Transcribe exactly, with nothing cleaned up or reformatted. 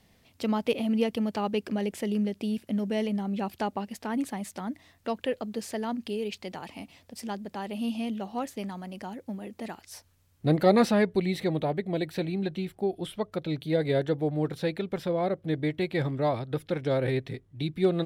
जमात अहमदिया के मुताबिक मलिक सलीम लतीफ़ नोबेल इनाम याफ्ता पाकिस्तानी साइंसदान डॉक्टर अब्दुलसलाम के रिश्तेदार हैं। तफसीलात बता रहे हैं लाहौर से नामा निगार उमर दराज। ननकाना साहिब पुलिस के मुताबिक मलिक सलीम लतीफ़ को उस वक्त कत्ल किया गया जब वो मोटरसाइकिल पर सवार अपने बेटे के हमराह दफ्तर जा रहे थे। D P O